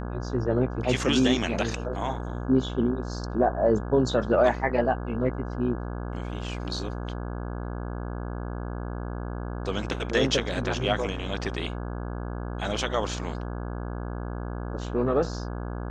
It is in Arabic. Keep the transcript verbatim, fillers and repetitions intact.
بس الزمالك في في الحته فلوس دي دايما يعني داخله، اه مش فلوس، لا سبونسرز او اي حاجه، لا يونايتد فيه. مفيش بالظبط. طب انت بدايه وانت تشجع بتشجع مين تشجيعك برضه؟ لليونايتد ايه؟ انا بشجع برشلونه. برشلونه بس.